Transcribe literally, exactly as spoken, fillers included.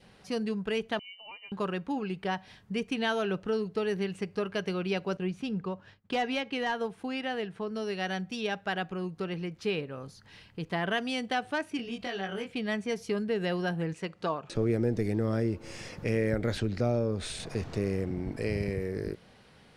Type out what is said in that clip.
de un préstamo Banco República destinado a los productores del sector categoría cuatro y cinco, que había quedado fuera del Fondo de Garantía para Productores Lecheros. Esta herramienta facilita la refinanciación de deudas del sector. Obviamente que no hay eh, resultados este, eh,